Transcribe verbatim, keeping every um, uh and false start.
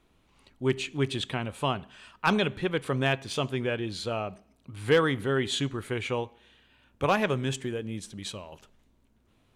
which which is kind of fun. I'm going to pivot from that to something that is uh, very, very superficial, but I have a mystery that needs to be solved.